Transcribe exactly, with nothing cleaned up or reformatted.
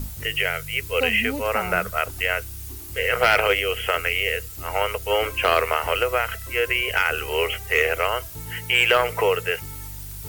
جوی بارش باران در برخی از محورهای استانهای اصفهان، قم، چهارمحال بختیاری، البرز، تهران، ایلام، کردستان